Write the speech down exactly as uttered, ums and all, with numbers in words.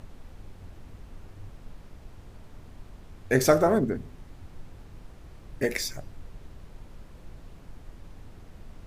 Exactamente. Exacto.